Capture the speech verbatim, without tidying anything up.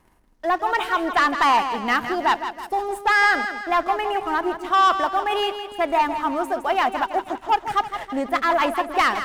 แล้วก็มาทำจานแตกอีกนะคือแบบซุ่มซ่ามแล้วก็ไม่มีความรับผิดชอบแล้วก็ไม่ได้แสดงความรู้สึกว่าอยากจะแบบขอโทษครับหรือจะอะไรสักอย่าง